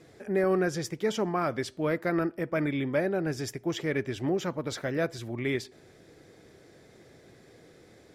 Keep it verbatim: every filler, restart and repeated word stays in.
Νεοναζιστικές ομάδες που έκαναν επανειλημμένα ναζιστικούς χαιρετισμούς από τα σκαλιά της Βουλής